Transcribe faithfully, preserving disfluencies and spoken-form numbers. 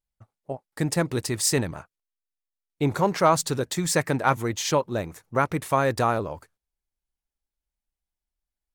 or contemplative cinema. In contrast to the two-second average shot length, rapid-fire dialogue